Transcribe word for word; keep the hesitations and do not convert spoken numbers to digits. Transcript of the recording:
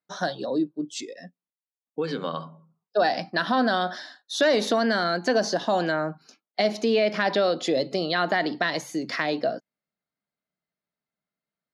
很犹豫不决。为什么？对，然后呢，所以说呢，这个时候呢 F D A 他就决定要在礼拜四开一个